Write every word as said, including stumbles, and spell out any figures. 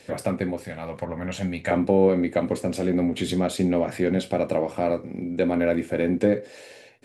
bastante emocionado. Por lo menos en mi campo, en mi campo están saliendo muchísimas innovaciones para trabajar de manera diferente